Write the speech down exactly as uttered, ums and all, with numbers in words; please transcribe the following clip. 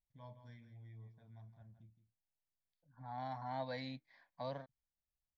Flop गई movie वो सलमान खान की। हाँ हाँ भाई। और